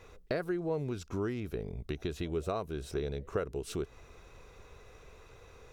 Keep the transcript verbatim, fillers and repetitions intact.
Everyone was grieving because he was obviously an incredible Swiss.